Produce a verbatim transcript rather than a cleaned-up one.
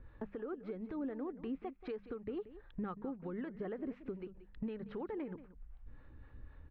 అసలు జంతువులను డీసెక్ట్ చేస్తుంటే నాకు ఒళ్ళు జలదరిస్తుంది. నేను చూడలేను.